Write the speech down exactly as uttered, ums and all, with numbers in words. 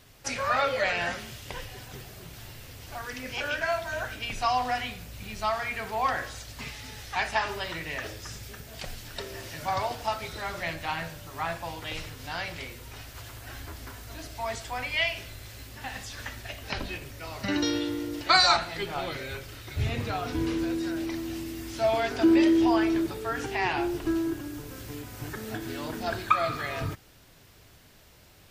Program. Already a third over. He's already he's already divorced. That's how late it is. If our old puppy program dies at the ripe old age of ninety, this boy's twenty-eight. That's right. That's in dog. Ah, good boy, man. In dog. That's right. So we're at the midpoint of the first half of the old puppy program.